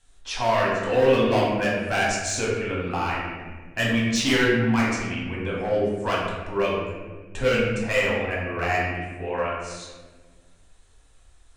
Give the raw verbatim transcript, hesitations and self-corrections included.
charged all along that vast circular line, and we cheered mightily when the whole front broke, turned tail, and ran before us.